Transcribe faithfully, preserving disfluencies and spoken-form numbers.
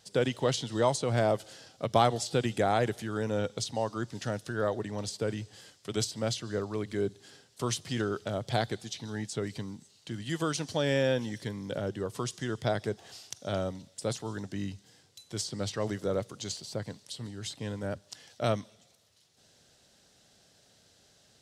study questions. We also have a Bible study guide. If you're in a, a small group and trying to figure out what do you want to study for this semester, we've got a really good First Peter uh, packet that you can read. So you can do the YouVersion plan. You can uh, do our First Peter packet. Um, so that's where we're going to be this semester. I'll leave that up for just a second. Some of you are scanning that. Um,